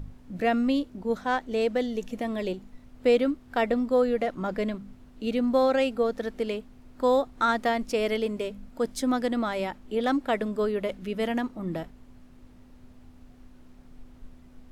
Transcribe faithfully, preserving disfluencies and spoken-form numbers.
ബ്രഹ്മി ഗുഹ ലേബൽ ലിഖിതങ്ങളിൽ പെരും കടുംഗോയുടെ മകനും ഇരുമ്പോറൈ ഗോത്രത്തിലെ കോ ആതാൻ ചേരലിന്റെ കൊച്ചുമകനുമായ ഇളം കടുംഗോയുടെ വിവരണം ഉണ്ട്.